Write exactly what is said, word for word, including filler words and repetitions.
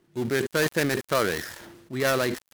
Ubetzaitem et Tarech. We are like